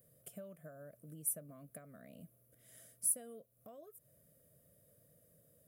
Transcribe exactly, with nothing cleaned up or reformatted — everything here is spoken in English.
killed her, Lisa Montgomery. So all of